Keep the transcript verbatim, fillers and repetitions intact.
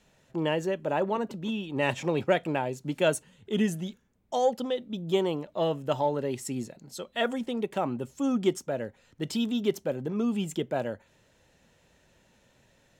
recognize it, but I want it to be nationally recognized because it is the ultimate beginning of the holiday season. So everything to come, the food gets better, the T V gets better, the movies get better.